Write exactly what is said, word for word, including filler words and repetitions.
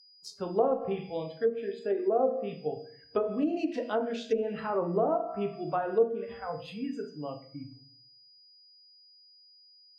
It's to love people, and Scriptures say love people. But we need to understand how to love people by looking at how Jesus loved people.